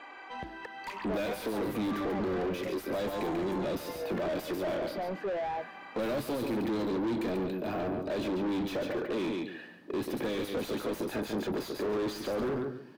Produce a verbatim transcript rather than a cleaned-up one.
That sort of view toward marriage is life-giving and thus Tobias survives. What I'd also like you to do over the weekend, um, as you read chapter eight, is to pay especially close attention to the story starter